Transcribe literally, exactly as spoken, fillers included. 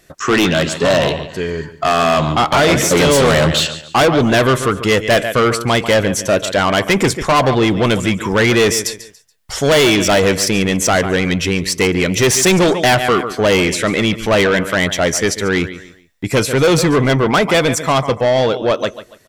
pretty nice day, oh, dude. Um, I, I still, I will never forget that first Mike Evans touchdown. I think is probably one of the greatest plays I have seen inside Raymond James Stadium. Just single effort plays from any player in franchise history. Because for those who remember, Mike Evans caught the ball at what, like